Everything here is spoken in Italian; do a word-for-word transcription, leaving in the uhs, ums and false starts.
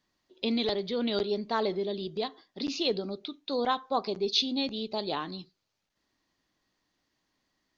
E nella regione orientale della Libia risiedono tuttora poche decine di italiani.